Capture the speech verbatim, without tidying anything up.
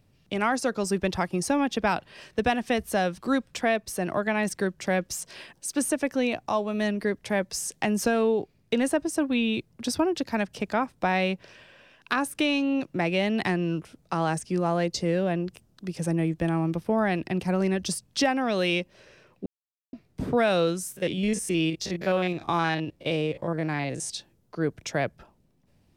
In our circles, we've been talking so much about the benefits of group trips and organized group trips, specifically all-women group trips. And so in this episode, we just wanted to kind of kick off by asking Megan, and I'll ask you, Lale, too, and because I know you've been on one before, and, and Catalina, just generally, what pros that you see to going on a organized group trip?